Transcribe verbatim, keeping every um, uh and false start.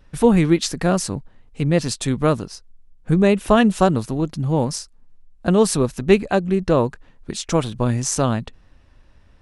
Before he reached the castle, he met his two brothers, who made fine fun of the wooden horse, and also of the big ugly dog which trotted by his side.